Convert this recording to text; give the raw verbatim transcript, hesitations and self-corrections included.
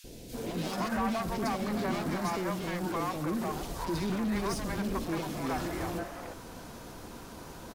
और दादा को मैं अपने चैनल के माध्यम से प्रणाम करता हूँ, जिन्होंने मेरे सपने को पूरा किया।